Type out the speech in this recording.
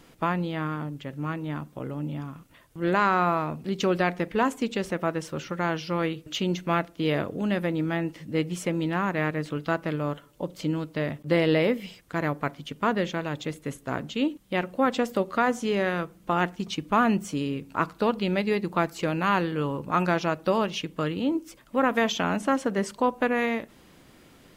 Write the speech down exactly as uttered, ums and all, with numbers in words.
Spania, Germania, Polonia. La Liceul de Arte Plastice se va desfășura joi, cinci martie, un eveniment de diseminare a rezultatelor obținute de elevi care au participat deja la aceste stagii, iar cu această ocazie participanții, actori din mediul educațional, angajatori și părinți vor avea șansa să descopere